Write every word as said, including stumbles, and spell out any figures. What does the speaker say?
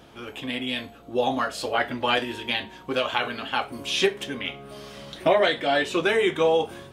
the Canadian Walmart so I can buy these again without having them have them shipped to me. Alright guys, so there you go.